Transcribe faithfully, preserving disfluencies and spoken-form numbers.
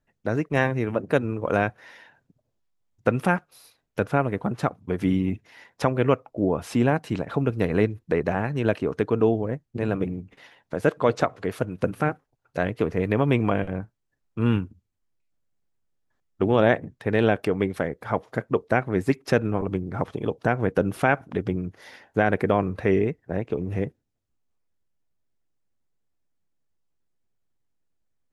Đá dịch ngang thì vẫn cần gọi là tấn pháp. Tấn pháp là cái quan trọng, bởi vì trong cái luật của Silat thì lại không được nhảy lên để đá như là kiểu taekwondo ấy, nên là mình phải rất coi trọng cái phần tấn pháp. Đấy kiểu thế, nếu mà mình mà ừ, đúng rồi đấy, thế nên là kiểu mình phải học các động tác về dích chân, hoặc là mình học những động tác về tấn pháp để mình ra được cái đòn thế đấy kiểu như thế.